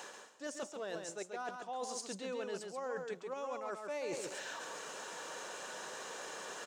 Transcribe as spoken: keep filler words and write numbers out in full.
disciplines that God calls us to do in His Word to grow in our faith.